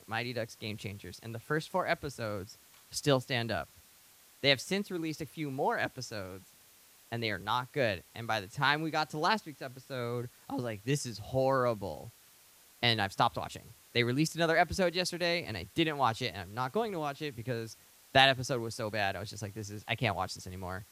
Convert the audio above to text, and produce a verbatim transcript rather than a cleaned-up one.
Mighty Ducks Game Changers, and the first four episodes still stand up. They have since released a few more episodes, and they are not good. And by the time we got to last week's episode, I was like, this is horrible. And I've stopped watching. They released another episode yesterday, and I didn't watch it, and I'm not going to watch it because that episode was so bad. I was just like, this is, I can't watch this anymore.